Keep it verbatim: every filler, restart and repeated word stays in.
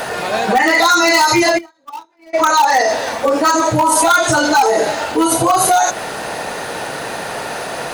मैंने कहा मैंने अभी अभी पढ़ा है, उनका जो पोस्ट कार्ड चलता है उस पोस्ट कार्ड